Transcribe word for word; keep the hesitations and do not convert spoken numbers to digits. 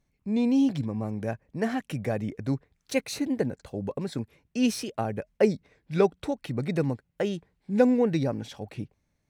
ꯅꯤꯅꯦꯒꯤ ꯃꯃꯥꯡꯗ ꯅꯍꯥꯛꯀꯤ ꯒꯥꯔꯤ ꯑꯗꯨ ꯆꯦꯛꯁꯤꯟꯗꯅ ꯊꯧꯕ ꯑꯃꯁꯨꯡ ꯏ ꯁꯤ ꯑꯥꯔꯗ ꯑꯩ ꯂꯧꯊꯣꯛꯈꯤꯕꯒꯤꯗꯃꯛ ꯑꯩ ꯅꯉꯣꯟꯗ ꯌꯥꯝꯅ ꯁꯥꯎꯈꯤ꯫